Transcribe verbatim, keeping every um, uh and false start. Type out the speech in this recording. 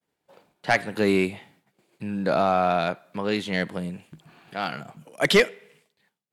technically uh, Malaysian airplane. I don't know. I can't.